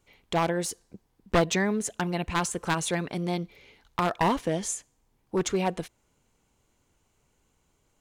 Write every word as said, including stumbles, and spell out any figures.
daughter's bedrooms, I'm going to pass the classroom, and then our office, which we had the